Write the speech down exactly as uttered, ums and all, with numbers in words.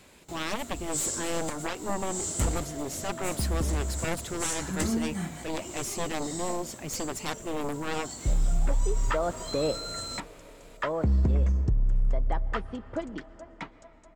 Why? Because I am a white woman who lives in the suburbs, who isn't exposed to a lot of diversity, but yet I see it on the news, I see what's happening in the world. Pussy so thick. Oh shit. Said that pussy pretty.